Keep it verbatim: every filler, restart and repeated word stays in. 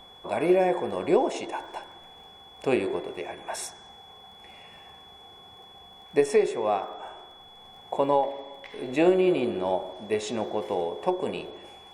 ガリラヤ湖の漁師だったということであります。で、聖書はこのじゅうににんの弟子のことを特に